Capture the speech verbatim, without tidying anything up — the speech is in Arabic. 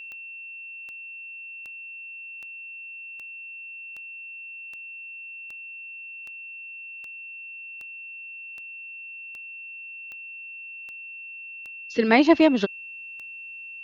بس المعيشة فيها مش